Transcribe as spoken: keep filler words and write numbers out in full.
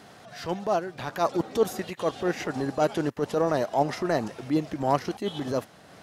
সোমবার ঢাকা উত্তর city corporation নির্বাচনী প্রচারণায় অংশ নেন বিএনপি মহাসচিব মির্জা